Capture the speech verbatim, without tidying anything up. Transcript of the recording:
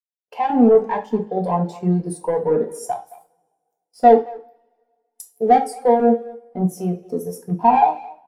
can North actually hold on to the scoreboard itself? So let's go and see, does this compile?